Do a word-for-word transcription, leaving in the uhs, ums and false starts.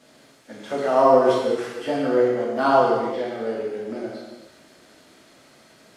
and took hours to generate what now would be generated in minutes.